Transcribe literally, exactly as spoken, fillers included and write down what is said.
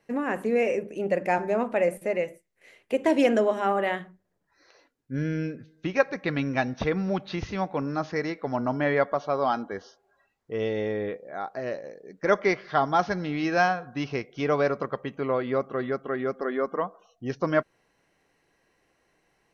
Hacemos así, ve- intercambiamos pareceres. ¿Qué estás viendo vos ahora? Mm, fíjate que me enganché muchísimo con una serie como no me había pasado antes. Eh, a- eh, creo que jamás en mi vida dije quiero ver otro capítulo y otro y otro y otro y otro. Y esto me ha